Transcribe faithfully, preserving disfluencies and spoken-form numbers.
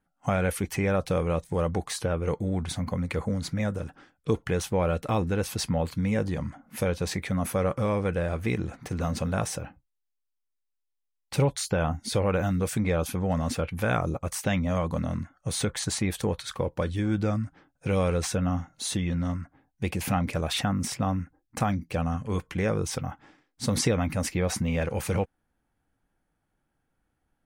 har jag reflekterat över att våra bokstäver och ord som kommunikationsmedel upplevs vara ett alldeles för smalt medium för att jag ska kunna föra över det jag vill till den som läser. Trots det så har det ändå fungerat förvånansvärt väl att stänga ögonen och successivt återskapa ljuden, rörelserna, synen, vilket framkallar känslan, tankarna och upplevelserna som sedan kan skrivas ner och förhoppningsvis